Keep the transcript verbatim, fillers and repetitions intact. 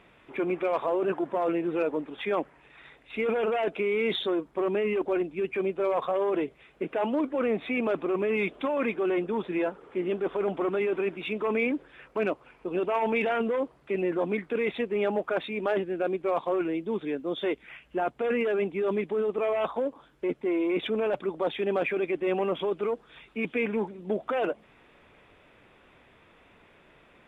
ocho mil trabajadores ocupados en la industria de la construcción. Si es verdad que eso, el promedio cuarenta y ocho mil trabajadores, está muy por encima del promedio histórico de la industria, que siempre fuera un promedio de treinta y cinco mil, bueno, lo que nos estamos mirando, que en el dos mil trece teníamos casi más de setenta mil trabajadores en la industria, entonces la pérdida de veintidós mil puestos de trabajo este, es una de las preocupaciones mayores que tenemos nosotros, y buscar